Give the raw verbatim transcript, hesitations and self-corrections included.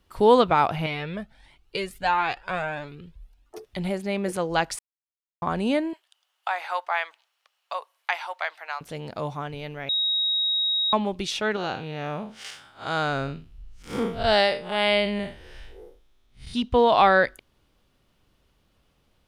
cool about him is that, um, and his name is Alex Ohanian. I hope I'm, oh, I hope I'm pronouncing Ohanian right. Mom will be sure to let me know. Um, but when people are